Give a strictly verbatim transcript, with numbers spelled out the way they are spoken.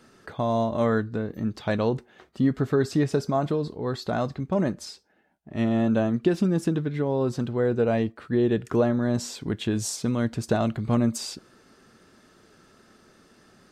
call or the entitled, do you prefer C S S modules or styled components? And I'm guessing this individual isn't aware that I created Glamorous, which is similar to styled components.